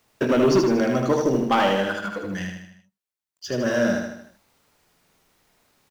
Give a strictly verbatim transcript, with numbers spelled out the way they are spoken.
มันรู้สึกอย่างนั้นมันก็คงไปนะครับคุณแม่ใช่ไหม